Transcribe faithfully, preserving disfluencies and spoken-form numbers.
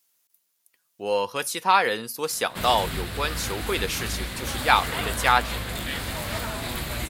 我和其他人所想到有关球会的事情就是亚维的家庭。